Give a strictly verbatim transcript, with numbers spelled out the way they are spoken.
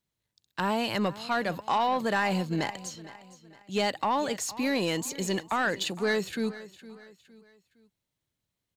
I am a part of all that I have met, yet all experience is an arch wherethrough